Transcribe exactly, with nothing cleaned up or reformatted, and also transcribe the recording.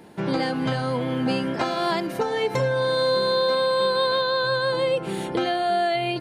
làm lòng bình an phơi phới.